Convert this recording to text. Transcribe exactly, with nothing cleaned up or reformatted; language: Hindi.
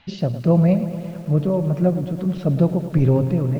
शब्दों में वो जो मतलब जो तुम शब्दों को पिरोते हो ना